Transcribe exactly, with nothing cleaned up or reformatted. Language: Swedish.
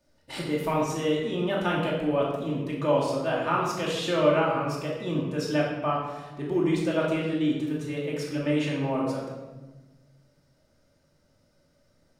Det fanns inga tankar på att inte gasa där. Han ska köra, han ska inte släppa. Det borde ju ställa till det lite för tre exclamation marks. Att